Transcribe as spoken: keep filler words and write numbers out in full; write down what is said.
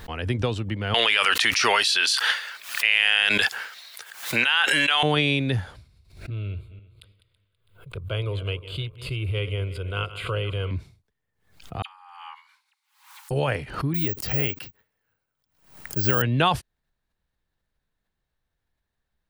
I think those would be my only other two choices. And not knowing hmm, the Bengals may keep T. Higgins and not trade him. Um, boy, who do you take? Is there enough